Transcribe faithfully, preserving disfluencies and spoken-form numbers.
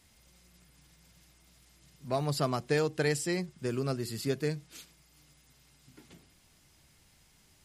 Vamos a Mateo trece, del uno al diecisiete.